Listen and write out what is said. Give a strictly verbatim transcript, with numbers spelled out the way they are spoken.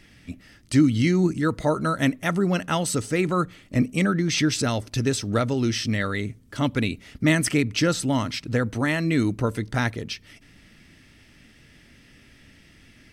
Do you, your partner, and everyone else a favor and introduce yourself to this revolutionary company. Manscaped just launched their brand new Perfect Package.